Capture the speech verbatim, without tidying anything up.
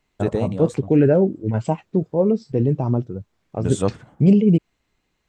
تاني هبطت اصلا. كل ده ومسحته خالص باللي انت عملته ده. قصدي بالظبط. مين اللي